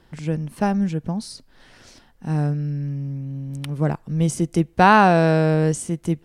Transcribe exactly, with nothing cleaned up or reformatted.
jeune femme, je pense. Euh, voilà, mais c'était pas, euh, c'était